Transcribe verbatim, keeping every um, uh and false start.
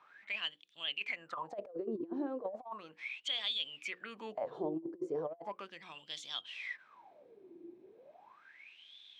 聽下我哋啲聽眾，即係究竟而家香港方面，即係喺迎接呢啲誒項目嘅時候咧，即係基建項目嘅時候。